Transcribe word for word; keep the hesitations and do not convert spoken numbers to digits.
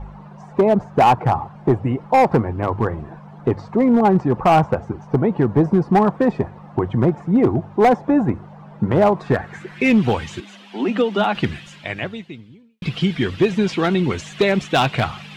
Stamps dot com is the ultimate no-brainer. It streamlines your processes to make your business more efficient, which makes you less busy. Mail checks, invoices, legal documents, and everything you need to keep your business running with Stamps dot com.